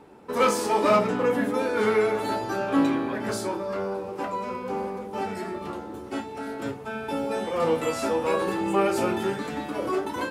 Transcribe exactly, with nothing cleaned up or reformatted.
Outra saudade para viver, ai que a saudade, lembrar outra saudade mais antiga.